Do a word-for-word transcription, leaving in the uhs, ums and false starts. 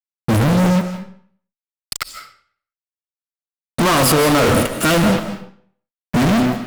まあそうなるね。あの